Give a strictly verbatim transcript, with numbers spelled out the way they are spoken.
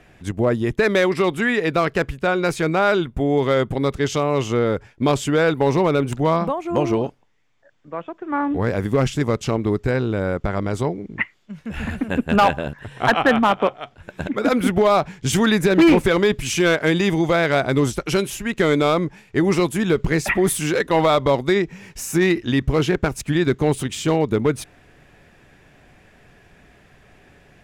Dubois y était, mais aujourd'hui est dans Capitale Nationale pour, euh, pour notre échange euh, mensuel. Bonjour, Mme Dubois. Bonjour. Bonjour. Bonjour tout le monde. Oui, avez-vous acheté votre chambre d'hôtel euh, par Amazon? Non, absolument pas. Madame Dubois, je vous l'ai dit à micro fermé, puis je suis un, un livre ouvert à, à nos auditeurs. Je ne suis qu'un homme, et aujourd'hui, le principal sujet qu'on va aborder, c'est les projets particuliers de construction, de modification